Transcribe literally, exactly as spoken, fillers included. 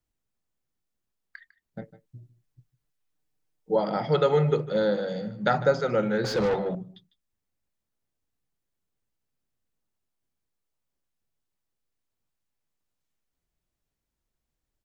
وحوده بندق آه، ده اعتزل ولا لسه موجود؟